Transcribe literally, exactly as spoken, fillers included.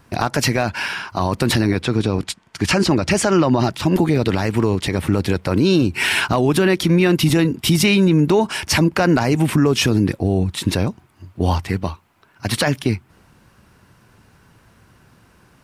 아까 제가 어떤 찬양이었죠? 그저 그 찬송가 태산을 넘어 섬곡에 가도 라이브로 제가 불러드렸더니 아, 오전에 김미연 디제이님도 잠깐 라이브 불러주셨는데 오 진짜요? 와 대박. 아주 짧게.